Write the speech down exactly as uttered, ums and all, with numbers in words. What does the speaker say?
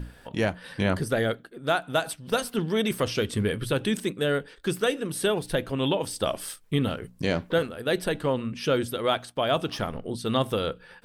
Yeah, yeah. Because they are that that's that's the really frustrating bit, because I do think they're because they themselves take on a lot of stuff, you know. Yeah. Don't they? They take on shows that are axed by other channels and other